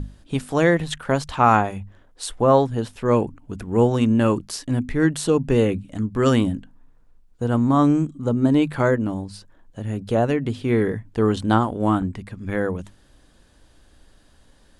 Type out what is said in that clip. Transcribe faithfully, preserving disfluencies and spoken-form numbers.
He flared his crest high, swelled his throat with rolling notes, and appeared so big and brilliant that among the many cardinals that had gathered to hear, there was not one to compare with him.